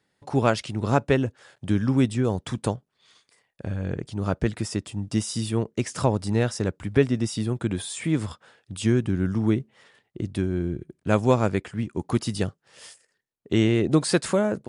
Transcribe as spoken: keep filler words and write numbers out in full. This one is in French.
Courage, qui nous rappelle de louer Dieu en tout temps, euh, qui nous rappelle que c'est une décision extraordinaire, c'est la plus belle des décisions que de suivre Dieu, de le louer et de l'avoir avec lui au quotidien. Et donc cette fois,